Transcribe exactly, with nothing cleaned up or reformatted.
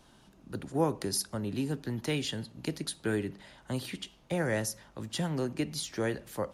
But workers on illegal plantations get exploited and huge areas of jungle get destroyed for